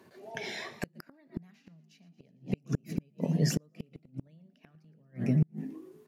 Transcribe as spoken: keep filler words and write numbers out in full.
The current national champion Big Leaf Maple is located in Lane County, Oregon.